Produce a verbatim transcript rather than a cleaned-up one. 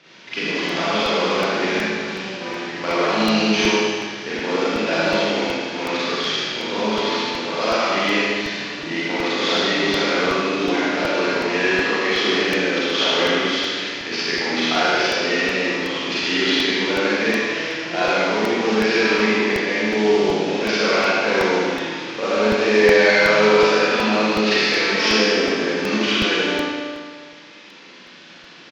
que a nosotros los jóvenes valoramos mucho el poder juntarnos con, con, nuestros, con todos nosotros, con toda la familia y con nuestros amigos alrededor de un buen plato de comida. Yo creo que eso viene de nuestros abuelos, este, con mis padres también, con mis tíos, que seguramente a lo mejor yo puede ser lo único que tengo un restaurante, pero probablemente he agarrado hasta tomando mucha experiencia de muchos de